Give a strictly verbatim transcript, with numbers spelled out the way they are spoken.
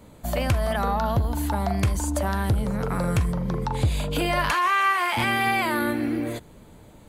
Feel it all from this time on. Here I am.